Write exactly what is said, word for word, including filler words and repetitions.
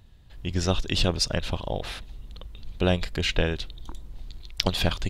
Wie gesagt, ich habe es einfach auf blank gestellt und fertig.